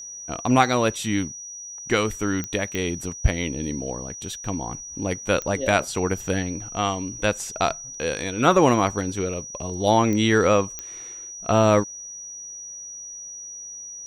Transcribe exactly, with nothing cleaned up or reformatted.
I'm not going to let you go through decades of pain anymore. Like, just come on. Like that, like yeah. that sort of thing. Um, that's, uh, and another one of my friends who had a, a long year of, uh,